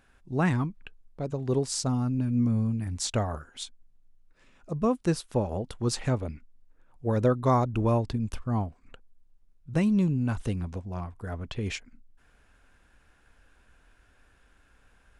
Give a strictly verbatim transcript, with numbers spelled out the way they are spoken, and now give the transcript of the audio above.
lamped by the little sun and moon and stars. Above this vault was heaven, where their God dwelt enthroned. They knew nothing of the law of gravitation.